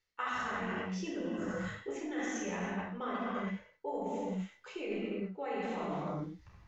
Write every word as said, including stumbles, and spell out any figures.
Achau, Culhwch, Wythnasia, Maip, Wff, Cyw, Gwaywffon.